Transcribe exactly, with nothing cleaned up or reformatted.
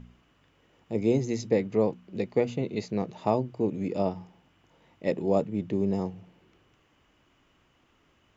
Against this backdrop, the question is not how good we are at what we do now.